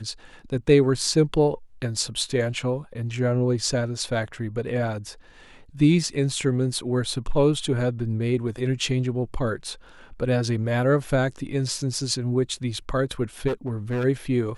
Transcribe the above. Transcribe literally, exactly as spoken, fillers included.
that they were simple and substantial and generally satisfactory, but adds, these instruments were supposed to have been made with interchangeable parts, but as a matter of fact the instances in which these parts would fit were very few,